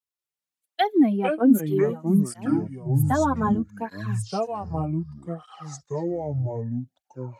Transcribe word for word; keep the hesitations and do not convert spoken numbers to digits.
pewnej japońskiej wiosce stała malutka Hasia.